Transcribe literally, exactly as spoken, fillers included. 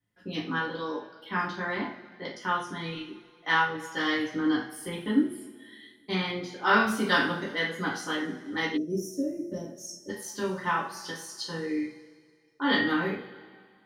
Looking at my little counter app that tells me hours, days, minutes, seconds, and I obviously don't look at that as much as I maybe used to, but it still helps just to, I don't know,